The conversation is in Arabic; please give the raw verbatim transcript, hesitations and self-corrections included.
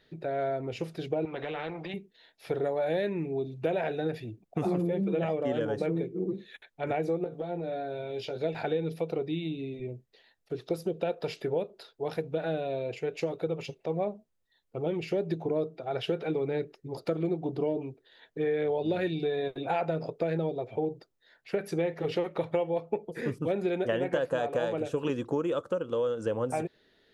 انت ما شفتش بقى المجال عندي في الروقان والدلع اللي انا فيه. انا حرفيا في دلع احكي لي يا وروقان والله باشا. بجد. انا عايز اقول لك بقى، انا شغال حاليا الفتره دي في القسم بتاع التشطيبات، واخد بقى شويه شقق كده بشطبها. تمام، شويه ديكورات على شويه الوانات، مختار لون الجدران. إيه والله ال- القعده هنحطها هنا ولا الحوض، شويه سباكه وشويه كهرباء وانزل انقي يعني انت نجف ك مع ك العملاء. كشغل ديكوري اكتر، اللي هو زي مهندس